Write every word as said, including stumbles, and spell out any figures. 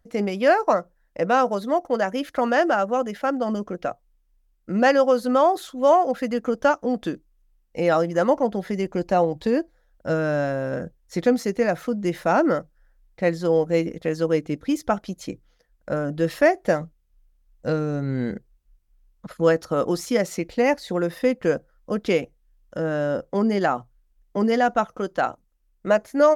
était meilleure, eh ben, heureusement qu'on arrive quand même à avoir des femmes dans nos quotas. Malheureusement, souvent, on fait des quotas honteux. Et alors, évidemment, quand on fait des quotas honteux, euh, c'est comme si c'était la faute des femmes qu'elles auraient, qu'elles auraient été prises par pitié. Euh, de fait, il euh, faut être aussi assez clair sur le fait que, OK, euh, on est là. On est là par quota. Maintenant,